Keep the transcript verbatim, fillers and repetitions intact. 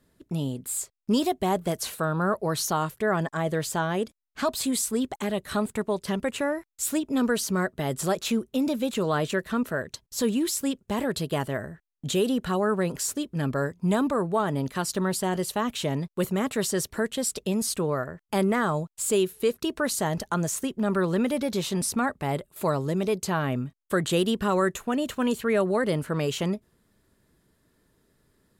needs. Need a bed that's firmer or softer on either side? Helps you sleep at a comfortable temperature? Sleep Number Smart Beds let you individualize your comfort, so you sleep better together. J D Power ranks Sleep Number number one in customer satisfaction with mattresses purchased in-store. And now, save fifty percent on the Sleep Number Limited Edition Smart Bed for a limited time. For J D Power twenty twenty-three award information,